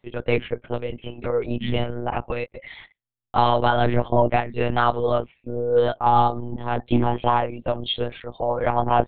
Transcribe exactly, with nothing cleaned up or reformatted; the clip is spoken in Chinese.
就得是特别近，就是一天来回。啊、呃，完了之后感觉那不勒斯啊、嗯，它经常下雨等雨的时候，然后它